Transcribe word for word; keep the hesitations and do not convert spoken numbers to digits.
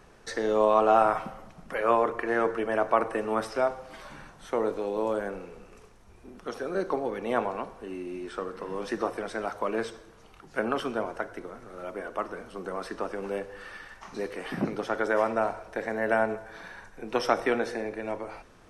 Deseo a la peor, creo, primera parte nuestra, sobre todo en cuestión de cómo veníamos, ¿no? Y sobre todo en situaciones en las cuales, pero no es un tema táctico, ¿eh? Lo de la primera parte, es un tema de situación de, de que dos saques de banda te generan dos acciones en que no...